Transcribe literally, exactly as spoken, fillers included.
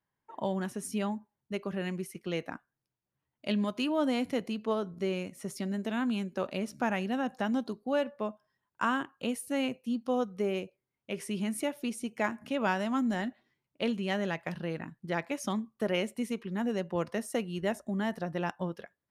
o una sesión de correr en bicicleta. El motivo de este tipo de sesión de entrenamiento es para ir adaptando tu cuerpo a ese tipo de exigencia física que va a demandar el día de la carrera, ya que son tres disciplinas de deportes seguidas una detrás de la otra.